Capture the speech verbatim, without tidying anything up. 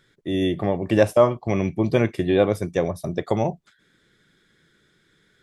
Y como porque ya estaba como en un punto en el que yo ya me sentía bastante cómodo.